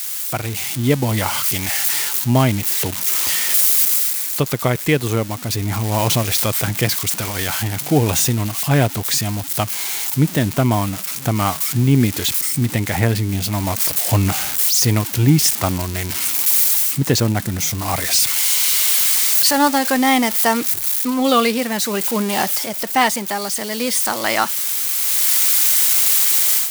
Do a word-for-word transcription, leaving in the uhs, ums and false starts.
räppäri Jebojahkin mainittu. Totta kai Tietosuojamagasiini haluaa osallistua tähän keskusteluun ja, ja kuulla sinun ajatuksia, mutta miten tämä on tämä nimitys, mitenkä Helsingin Sanomat on sinut listannut, niin miten se on näkynyt sun arjessa? Sanotaanko näin, että mulle oli hirveän suuri kunnia, että, että pääsin tällaiselle listalle ja